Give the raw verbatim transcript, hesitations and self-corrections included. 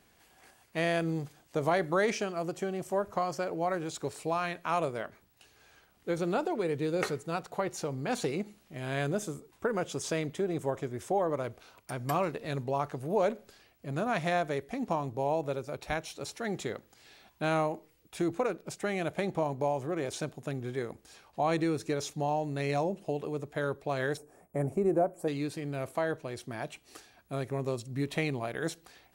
And the vibration of the tuning fork caused that water just to go flying out of there. There's another way to do this. It's not quite so messy, and this is pretty much the same tuning fork as before, but I've, I've mounted it in a block of wood, and then I have a ping pong ball that is attached a string to. Now, to put a, a string in a ping pong ball is really a simple thing to do. All I do is get a small nail, hold it with a pair of pliers, and heat it up, say, using a fireplace match, like one of those butane lighters.